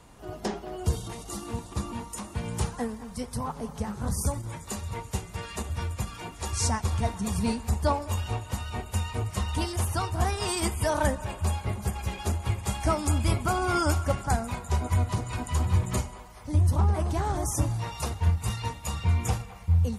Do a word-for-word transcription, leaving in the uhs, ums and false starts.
Un, deux, trois et garçon. Chaque dix-huit ans, qu'ils sont très heureux, comme des beaux copains. Les trois garçons, ils